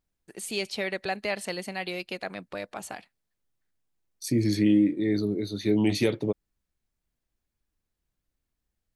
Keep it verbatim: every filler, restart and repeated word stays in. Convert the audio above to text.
sí es chévere plantearse el escenario de qué también puede pasar. Sí, sí, sí, eso, eso sí es muy cierto.